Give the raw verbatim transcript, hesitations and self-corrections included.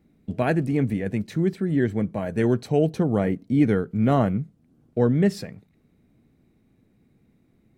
by the D M V, I think two or three years went by, they were told to write either none or missing.